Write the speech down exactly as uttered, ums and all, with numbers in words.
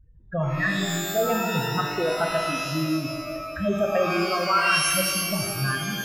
ก่อนหน้านี้ก็ยังเห็นทำตัวปกติดีใครจะไปรู้ว่าเธอคิดแบบนั้น